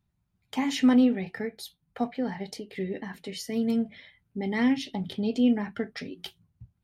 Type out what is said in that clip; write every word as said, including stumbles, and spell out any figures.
Cash Money Records' popularity grew after signing Minaj and Canadian rapper Drake.